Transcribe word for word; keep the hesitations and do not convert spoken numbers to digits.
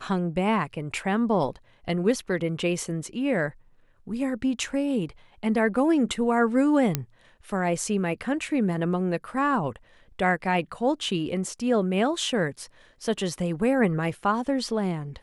hung back and trembled and whispered in Jason's ear, "We are betrayed and are going to our ruin, for I see my countrymen among the crowd, dark-eyed Colchi in steel mail shirts, such as they wear in my father's land."